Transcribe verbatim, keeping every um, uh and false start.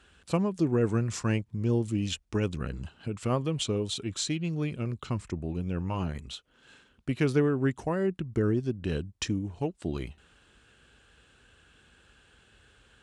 Some of the Reverend Frank Milvey's brethren had found themselves exceedingly uncomfortable in their minds, because they were required to bury the dead too hopefully.